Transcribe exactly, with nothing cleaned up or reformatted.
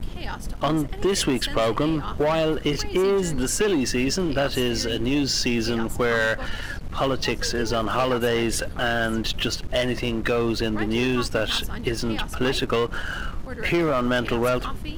On this week's programme, while it is the silly season, that is a news season where politics is on holidays and just anything goes in the news that isn't political, here on Mental Wealth